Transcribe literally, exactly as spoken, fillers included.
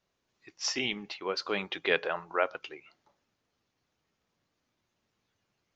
It seemed he was going to get on rapidly.